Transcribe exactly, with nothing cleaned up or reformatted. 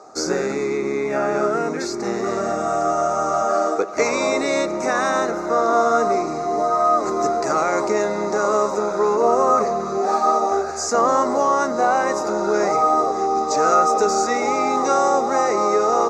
Say I understand, but ain't it kind of funny at the dark end of the road that someone lights the way with just a single ray of